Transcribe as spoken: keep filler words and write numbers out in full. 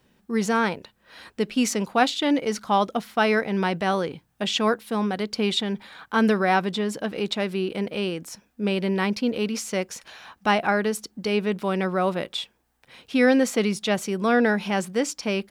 Resigned. The piece in question is called A Fire in My Belly, a short film meditation on the ravages of H I V and AIDS, made in nineteen eighty-six by artist David Wojnarowicz. Here in the City's Jesse Lerner has this take